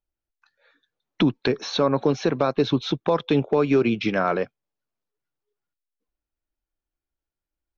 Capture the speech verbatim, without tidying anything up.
Tutte sono conservate sul supporto in cuoio originale.